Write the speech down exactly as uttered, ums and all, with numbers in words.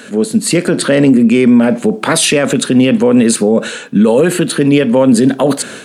wo es ein Zirkeltraining gegeben hat, wo Passschärfe trainiert worden ist, wo Läufe trainiert worden sind, auch